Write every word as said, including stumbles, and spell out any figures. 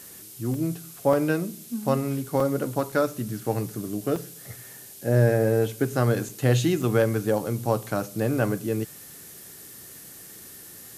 Jugendfreundin mhm. von Nicole mit im Podcast, die dieses Wochenende zu Besuch ist. Äh, Spitzname ist Tashi, so werden wir sie auch im Podcast nennen, damit ihr nicht